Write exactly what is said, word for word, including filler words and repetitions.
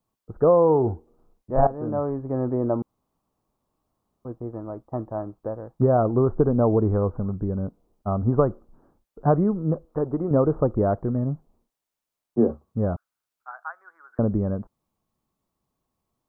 Let's go. Yeah, Jackson. I didn't know he was going to be in the... was even like ten times better. Yeah, Lewis didn't know Woody Harrelson would be in it. Um, he's like, have you, did you notice like the actor, Manny? Yeah. Yeah. I, I knew he was going to be in it.